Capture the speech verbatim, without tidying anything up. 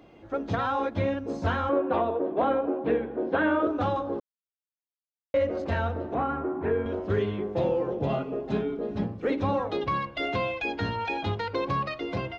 From Chowagin, sound off, one, two, sound off. It's count, one, two, three, four, one, two, three, four.